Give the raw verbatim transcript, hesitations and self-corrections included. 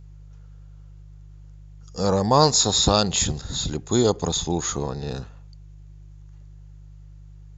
роман сасанчин слепые прослушивания